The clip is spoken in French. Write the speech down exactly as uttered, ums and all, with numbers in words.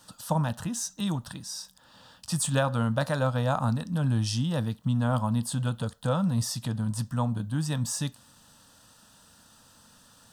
formatrice et autrice. Titulaire d'un baccalauréat en ethnologie avec mineur en études autochtones ainsi que d'un diplôme de deuxième cycle